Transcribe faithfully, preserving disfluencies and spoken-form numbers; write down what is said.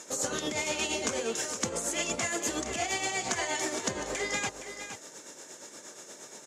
Someday we'll sit down together.